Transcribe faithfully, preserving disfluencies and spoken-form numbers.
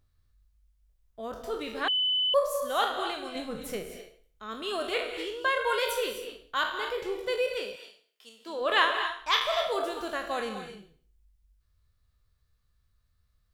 অর্থ বিভাগ খুব স্লথ বলে মনে হচ্ছে। আমি ওদের তিনবার বলেছি আপনাকে ঢুকতে দিতে, কিন্তু ওরা এখনো পর্যন্ত তা করেনি।